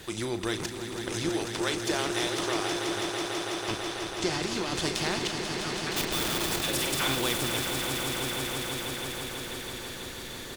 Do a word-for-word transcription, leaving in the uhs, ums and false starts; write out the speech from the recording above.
You will break, you will break down and cry. Daddy, you want to play catch? Let's take time away from you.